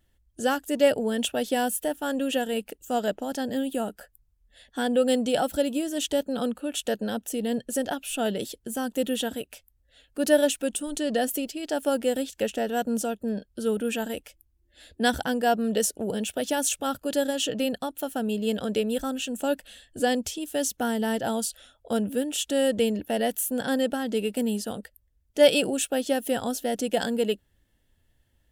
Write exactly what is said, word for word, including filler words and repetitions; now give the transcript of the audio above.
sagte der U N-Sprecher Stefan Dujarric vor Reportern in New York. Handlungen, die auf religiöse Stätten und Kultstätten abzielen, sind abscheulich, sagte Dujarric. Guterres betonte, dass die Täter vor Gericht gestellt werden sollten, so Dujarric. Nach Angaben des U N-Sprechers sprach Guterres den Opferfamilien und dem iranischen Volk sein tiefes Beileid aus und wünschte den Verletzten eine baldige Genesung. Der E U-Sprecher für Auswärtige Angelegenheiten